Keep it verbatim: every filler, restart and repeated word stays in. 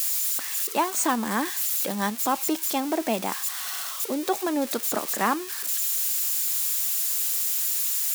yang sama dengan topik yang berbeda. Untuk menutup program,